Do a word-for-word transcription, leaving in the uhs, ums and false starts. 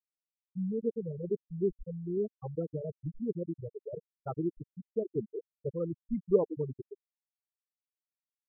যখন আমাদের চুলের সামনে আমরা যারা দ্বিতীয়ভাবে যাবে যাই তাদের একটু চিৎকার করবো তখন আমি তীব্র অপমানিত করি।